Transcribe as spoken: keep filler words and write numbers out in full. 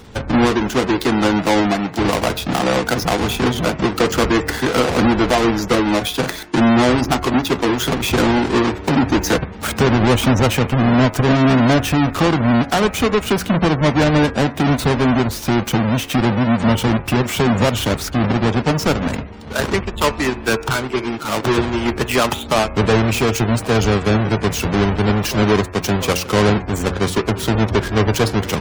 młodym człowiekiem będą manipulować, no ale okazało się, że był to człowiek o niebywałych zdolnościach, no znakomicie poruszał się w polityce. Wtedy właśnie zasiadł na tronie Maciej Korwin, ale przede wszystkim porozmawiamy o tym, co węgierscy czołgiści robili w naszej pierwszej warszawskiej brygadzie pancernej. Wydaje mi się oczywiste, że Węgry potrzebują dynamicznego rozpoczęcia szkoleń z zakresu obsługi tych nowoczesnych czołgów.